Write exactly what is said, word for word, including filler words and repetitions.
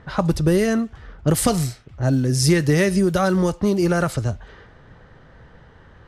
حبة بيان رفض الزيادة هذه ودعا المواطنين إلى رفضها.